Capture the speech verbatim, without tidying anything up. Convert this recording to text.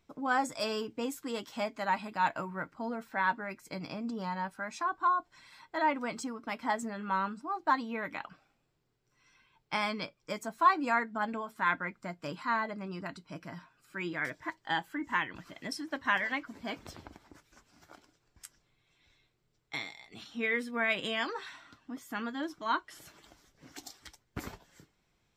was a basically a kit that I had got over at Polar Fabrics in Indiana for a shop hop that I'd went to with my cousin and mom, well, about a year ago. And it's a five yard bundle of fabric that they had, and then you got to pick a free yard, a uh, free pattern with it. And this was the pattern I picked. And here's where I am with some of those blocks.